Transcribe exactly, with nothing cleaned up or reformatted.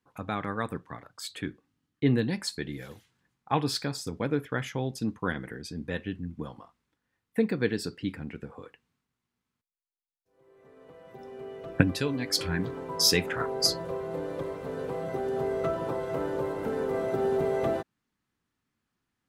about our other products too. In the next video, I'll discuss the weather thresholds and parameters embedded in Wilma. Think of it as a peek under the hood. Until next time, safe travels.